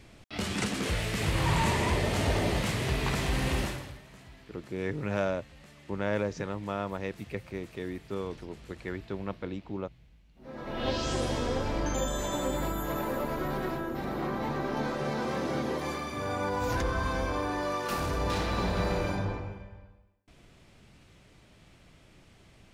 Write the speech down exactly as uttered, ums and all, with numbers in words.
Creo que es una, una de las escenas más, más épicas que, que he visto que, pues, que he visto en una película.